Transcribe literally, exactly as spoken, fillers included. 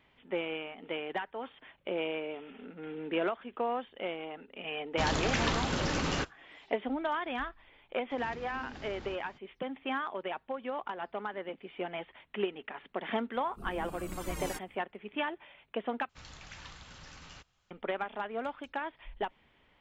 de, de datos eh, biológicos, eh, de A D N, ¿no? El segundo área es el área eh, de asistencia o de apoyo a la toma de decisiones clínicas. Por ejemplo, hay algoritmos de inteligencia artificial que son capaces en pruebas radiológicas la